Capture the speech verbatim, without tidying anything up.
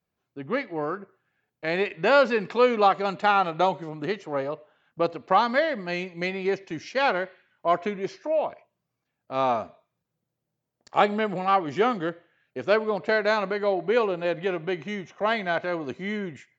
the Greek word, and it does include like untying a donkey from the hitch rail, but the primary mean, meaning is to shatter or to destroy. Uh, I can remember when I was younger, if they were going to tear down a big old building, they'd get a big, huge crane out there with a huge